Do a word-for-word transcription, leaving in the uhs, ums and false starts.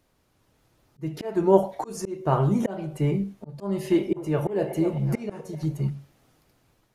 Des cas de mort causés par l'hilarité ont en effet été relatés dès l'Antiquité.